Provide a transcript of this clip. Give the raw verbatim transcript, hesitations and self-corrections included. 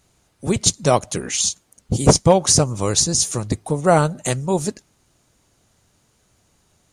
Witch doctors. He spoke some verses from the Quran and moved